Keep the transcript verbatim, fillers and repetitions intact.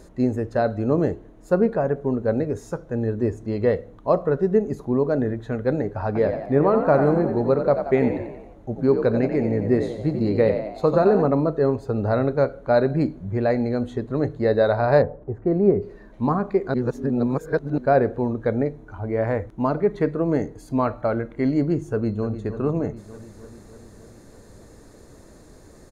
तीन से चार दिनों में सभी कार्य पूर्ण करने के सख्त निर्देश दिए गए और प्रतिदिन स्कूलों का निरीक्षण करने कहा गया। निर्माण कार्यों में गोबर का पेंट उपयोग करने के निर्देश भी दिए गए। शौचालय मरम्मत एवं संधारण का कार्य भी भिलाई निगम क्षेत्र में किया जा रहा है। इसके लिए माह के व्यवस्थित कार्य पूर्ण करने कहा गया है। मार्केट क्षेत्रों में स्मार्ट टॉयलेट के लिए भी सभी जोन क्षेत्रों में